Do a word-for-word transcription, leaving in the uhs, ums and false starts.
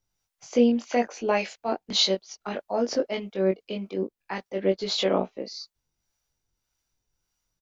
Same-sex life partnerships are also entered into at the register office.